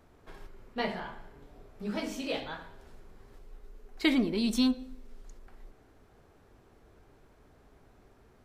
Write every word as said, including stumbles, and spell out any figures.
麦克，你快去洗脸吧。这是你的浴巾。